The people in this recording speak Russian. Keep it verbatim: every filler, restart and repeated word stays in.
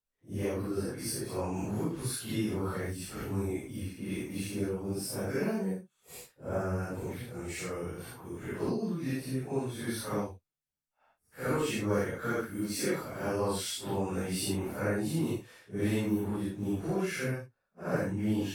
Я буду записывать вам выпуски, выходить в прямые эфиры в Инстаграме. А, ну, я там еще такую приблуду для телефона все искал. Короче говоря, как и у всех, оказалось, что на весеннем карантине времени будет не больше, а меньше.